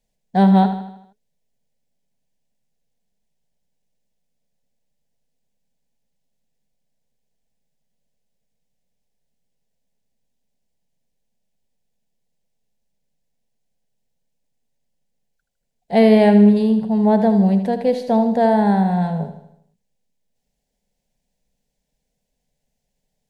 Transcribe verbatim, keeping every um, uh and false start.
Aham. É, me incomoda muito a questão da